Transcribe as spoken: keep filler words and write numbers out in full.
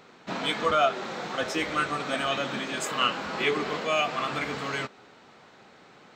మీకు కూడా ప్రత్యేకమైనటువంటి ధన్యవాదాలు తెలియజేస్తున్నాను. దేవుడి కృప మనందరికీ తోడే